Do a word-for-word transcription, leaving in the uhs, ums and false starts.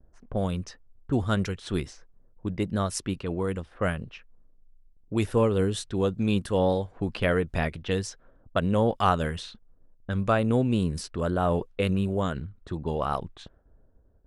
point two hundred Swiss, who did not speak a word of French, with orders to admit all who carried packages, but no others, and by no means to allow anyone to go out.